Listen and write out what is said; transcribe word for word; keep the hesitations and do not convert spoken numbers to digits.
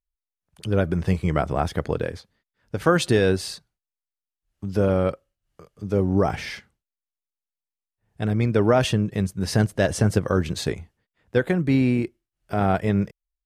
that I've been thinking about the last couple of days. The first is the the rush. And I mean the rush in, in the sense, that sense of urgency. There can be, uh, in